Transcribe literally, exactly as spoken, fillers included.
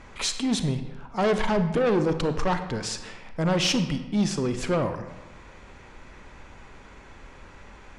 Excuse me, I have had very little practice, and I should be easily thrown.